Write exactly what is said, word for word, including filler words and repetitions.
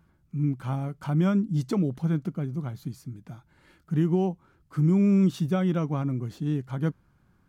음, 가, 가면 이 점 오 퍼센트까지도 갈 수 있습니다. 그리고 금융시장이라고 하는 것이 가격